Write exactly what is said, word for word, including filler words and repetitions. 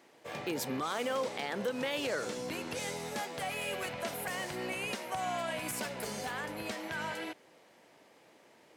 is Mino and the Mayor. Begin the day with a friendly voice, a companion on